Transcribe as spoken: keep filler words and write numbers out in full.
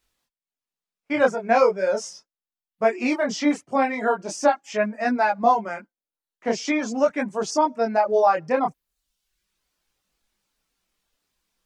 He doesn't know this, but even she's planning her deception in that moment because she's looking for something that will identify